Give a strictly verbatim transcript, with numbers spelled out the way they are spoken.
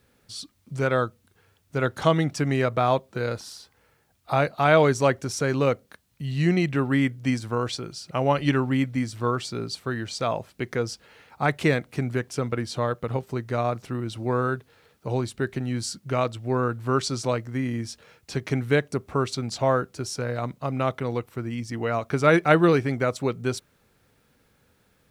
that are that are coming to me about this, I, I always like to say, look, you need to read these verses. I want you to read these verses for yourself, because I can't convict somebody's heart, but hopefully God, through his word, the Holy Spirit can use God's word, verses like these, to convict a person's heart to say, I'm I'm not going to look for the easy way out. Because I, I really think that's what this